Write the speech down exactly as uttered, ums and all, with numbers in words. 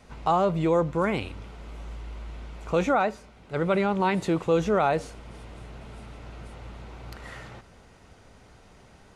of your brain. Close your eyes. Everybody online too, close your eyes.